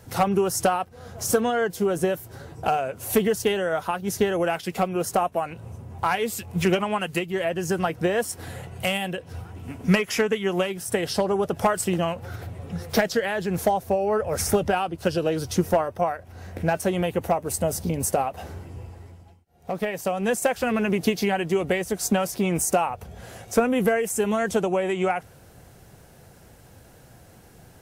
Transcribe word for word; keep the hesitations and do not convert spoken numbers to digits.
come to a stop, similar to as if a figure skater or a hockey skater would actually come to a stop on ice. You're going to want to dig your edges in like this and make sure that your legs stay shoulder width apart so you don't catch your edge and fall forward or slip out because your legs are too far apart. And that's how you make a proper snow skiing stop. Okay, so in this section I'm going to be teaching you how to do a basic snow skiing stop. It's going to be very similar to the way that you act